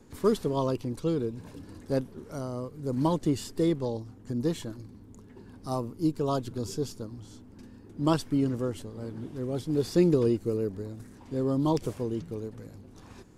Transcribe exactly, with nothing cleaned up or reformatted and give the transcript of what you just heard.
First of all, I concluded that uh, the multi-stable condition of ecological systems must be universal. There wasn't a single equilibrium. There were multiple equilibria.